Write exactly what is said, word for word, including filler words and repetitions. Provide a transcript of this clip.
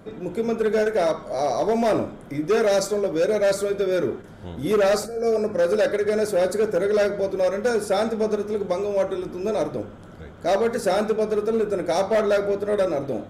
ముఖ్యమంత్రి గారికి అవమానం. ఇదే రాష్ట్రంలో, వేరే రాష్ట్రం అయితే వేరు, ఈ రాష్ట్రంలో ఉన్న ప్రజలు ఎక్కడికైనా స్వేచ్ఛగా తిరగలేకపోతున్నారంటే శాంతి భద్రతలకు భంగం వాటిల్లుతుందని అర్థం. కాబట్టి శాంతి భద్రతలను ఇతను కాపాడలేకపోతున్నాడు అని అర్థం.